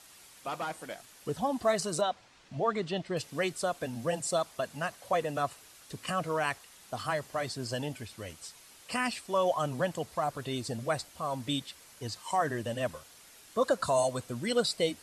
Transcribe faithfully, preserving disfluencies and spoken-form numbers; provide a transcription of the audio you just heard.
Bye-bye for now. With home prices up, mortgage interest rates up, and rents up, but not quite enough to counteract the higher prices and interest rates, cash flow on rental properties in West Palm Beach is harder than ever. Book a call with the real estate